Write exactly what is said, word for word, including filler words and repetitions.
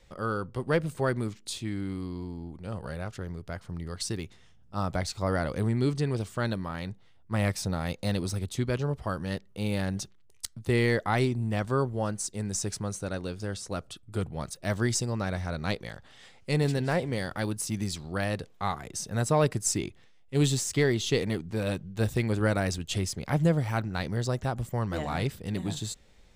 or but right before I moved to, no, right after I moved back from New York City, uh, back to Colorado. And we moved in with a friend of mine, my ex and I, and it was like a two bedroom apartment. And there, I never once in the six months that I lived there slept good once. Every single night I had a nightmare. And in the nightmare, I would see these red eyes, and that's all I could see. It was just scary shit. And it, the, the thing with red eyes would chase me. I've never had nightmares like that before in my yeah. life. And yeah. it was just